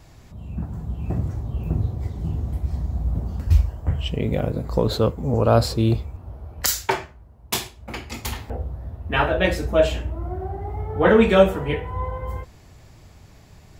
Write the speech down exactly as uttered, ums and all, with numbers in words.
Show you guys a close-up of what I see. Now that begs the question, where do we go from here?